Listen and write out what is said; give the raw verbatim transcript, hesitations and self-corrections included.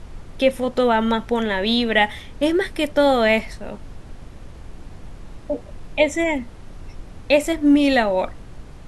qué foto va más por la vibra, es más que todo eso. Ese, esa es mi labor.